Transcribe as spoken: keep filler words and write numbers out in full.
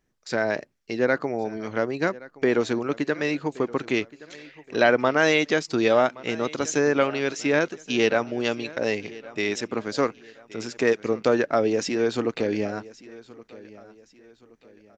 O sea, ella era como mi mejor amiga, pero según lo que ella me dijo fue porque la hermana de ella estudiaba en otra sede de la universidad y era muy amiga de, de ese profesor. Entonces que de pronto haya- había sido eso lo que había